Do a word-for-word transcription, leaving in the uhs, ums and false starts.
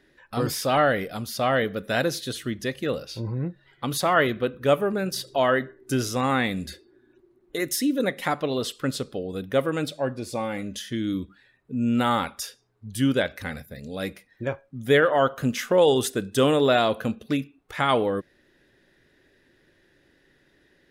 I'm sorry. I'm sorry, but that is just ridiculous. Mm-hmm. I'm sorry, but governments are designed, it's even a capitalist principle that governments are designed to not do that kind of thing. Like, yeah. there are controls that don't allow complete power.